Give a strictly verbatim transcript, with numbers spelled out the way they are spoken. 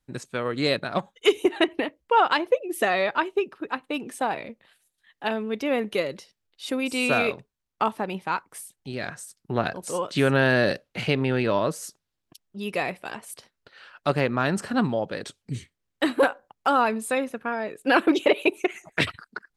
this for a year now. Well, I think so. I think I think so. Um, we're doing good. Shall we do so, our Femi facts? Yes, let's. Do you want to hit me with yours? You go first. Okay, mine's kind of morbid. Oh, I'm so surprised. No, I'm kidding.